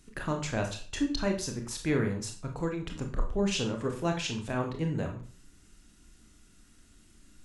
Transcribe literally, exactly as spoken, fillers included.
Contrast two types of experience according to the proportion of reflection found in them.